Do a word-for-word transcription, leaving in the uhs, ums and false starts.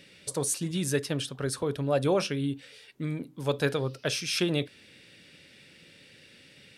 Просто вот следить за тем, что происходит у молодежи, и вот это вот ощущение